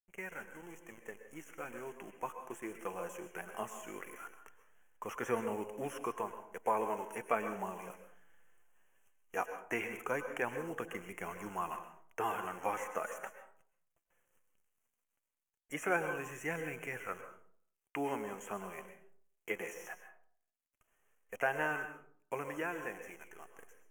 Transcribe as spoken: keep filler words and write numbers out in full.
kerran julisti, miten Israel joutuu pakkosiirtolaisuuteen Assyriaan, koska se on ollut uskoton ja palvonut epäjumalia ja tehnyt kaikkea muutakin, mikä on Jumalan tahdon vastaista. Israel oli siis jälleen kerran tuomion sanojen edessä. Ja tänään olemme jälleen siinä tilanteessa.